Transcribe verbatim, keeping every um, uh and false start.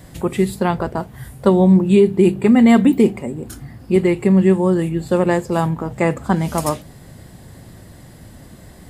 कुछ इस तरह का था। तो वो ये देख के मैंने अभी देखा है, ये ये देख के मुझे वो यूसुफ अलैहिस्सलाम का कैद खाने का वक्त